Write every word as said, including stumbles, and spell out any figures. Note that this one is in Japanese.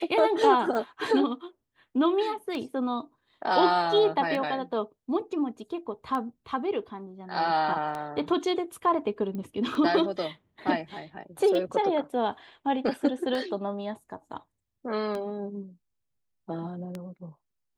いやなんかあの飲みやすい、その大きいタピオカだともちもち結構た食べる感じじゃないですか。で途中で疲れてくるんですけど、なるほど、はいはいはい、ちっちゃいやつは割とスルスルっと飲みやすかった。うん、ああなるほど。